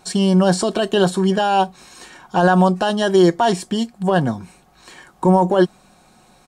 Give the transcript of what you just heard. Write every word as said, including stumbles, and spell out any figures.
si no es otra que la subida a la montaña de Pikes Peak. Bueno, como cual